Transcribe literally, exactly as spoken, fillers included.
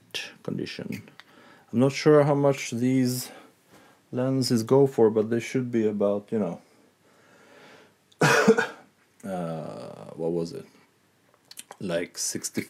condition. I'm not sure how much these lenses go for, but they should be about, you know, uh, what was it, like sixty